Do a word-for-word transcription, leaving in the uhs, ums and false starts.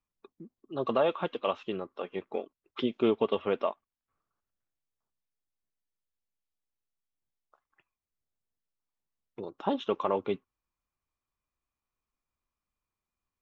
なんか大学入ってから好きになったら結構聞くこと増えた。でも大使とカラオケ、